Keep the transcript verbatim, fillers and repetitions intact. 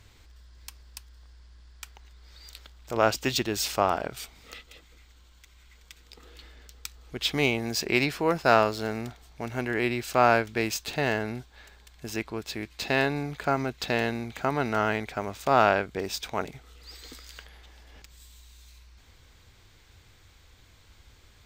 The last digit is five, which means eighty-four thousand one hundred eighty-five base ten is equal to ten comma ten comma nine comma five base twenty.